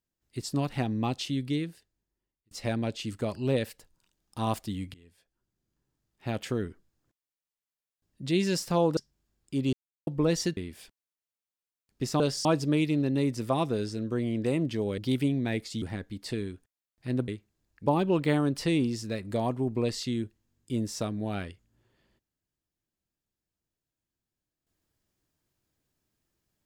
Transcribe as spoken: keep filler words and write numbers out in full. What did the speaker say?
It's not how much you give, it's how much you've got left after you give. How true. Jesus told us it is more blessed to give. Besides meeting the needs of others and bringing them joy, giving makes you happy too. And the Bible guarantees that God will bless you in some way.